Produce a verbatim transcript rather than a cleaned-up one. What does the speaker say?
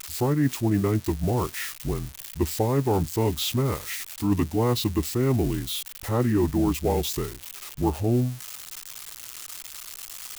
Friday twenty-ninth of March, when the five armed thugs smashed through the glass of the family's patio doors whilst they were home.